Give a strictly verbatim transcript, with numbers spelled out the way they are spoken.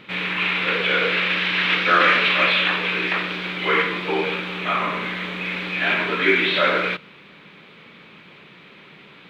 But uh, variance question will be way from both um, handle the beauty side of it.